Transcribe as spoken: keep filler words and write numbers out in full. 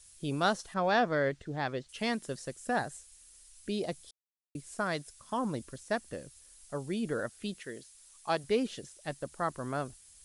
He must, however, to have his chance of success, be a besides calmly perceptive, a reader of features, audacious at the proper moment.